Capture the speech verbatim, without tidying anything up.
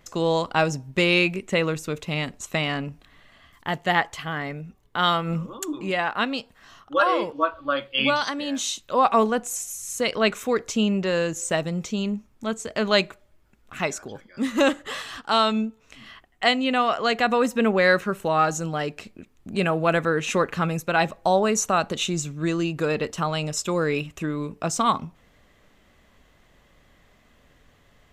school. I was a big Taylor Swift fan at that time. Um, yeah, I mean, what, oh, age, what like age? Well, I mean, sh- oh, oh, let's say like fourteen to seventeen. Let's say, like high school. um, and you know, like I've always been aware of her flaws and like, you know, whatever shortcomings, but I've always thought that she's really good at telling a story through a song.